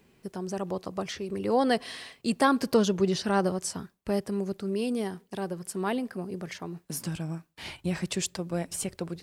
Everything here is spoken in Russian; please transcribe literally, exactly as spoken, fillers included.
ты там заработал большие миллионы, и там ты тоже будешь радоваться. Поэтому вот умение радоваться маленькому и большому. Здорово. Я хочу, чтобы все, кто будет